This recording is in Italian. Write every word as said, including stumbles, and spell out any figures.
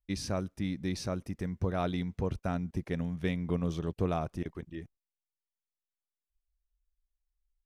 i salti, dei salti temporali importanti che non vengono srotolati e quindi